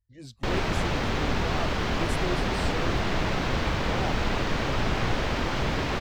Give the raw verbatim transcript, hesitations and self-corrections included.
as great as it is, it's those